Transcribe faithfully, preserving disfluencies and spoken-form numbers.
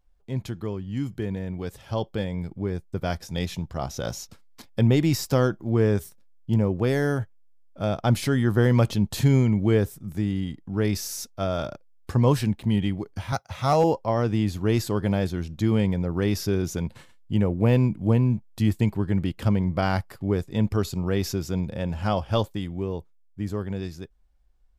integral you've been in with helping with the vaccination process, and maybe start with, you know, where uh, I'm sure you're very much in tune with the race uh, promotion community. How, how are these race organizers doing in the races? And, you know, when when do you think we're going to be coming back with in-person races, and, and how healthy will these organizations